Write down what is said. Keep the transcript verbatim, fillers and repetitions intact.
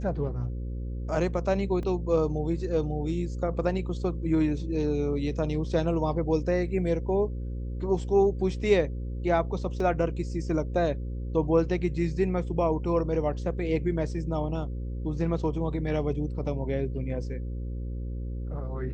साथ हुआ था? अरे पता नहीं, कोई तो मूवीज मूवीज का पता नहीं, कुछ तो यो- ये था न्यूज चैनल, वहां पे बोलता है कि मेरे को, कि उसको पूछती है कि आपको सबसे ज्यादा डर किस चीज से लगता है, तो बोलते हैं कि जिस दिन मैं सुबह उठूं और मेरे व्हाट्सएप पे एक भी मैसेज ना हो ना, उस दिन मैं सोचूंगा कि मेरा वजूद खत्म हो गया है इस दुनिया से।